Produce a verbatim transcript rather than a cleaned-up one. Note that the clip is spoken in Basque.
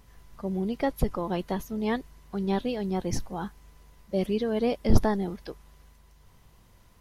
Komunikatzeko gaitasunean oinarri-oinarrizkoa, berriro ere ez da neurtu.